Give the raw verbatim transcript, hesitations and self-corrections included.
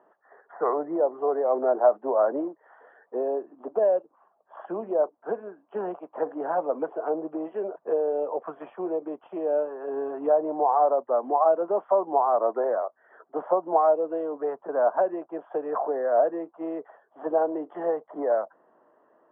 سعودی ئەم زۆری ئەونال هەفتووانین لەبەر سووریا پر جهێکی تەبلیغا مثل ئەم دەبێژن ئۆپۆزیسیۆنە بێ چییە یعنی معارەدە معارەدە سەد معارەدەیە دو سەد معارەدەیە و بێترە هەرێکی سەرێ خۆیە هەرێکی زلامەی جهێکیە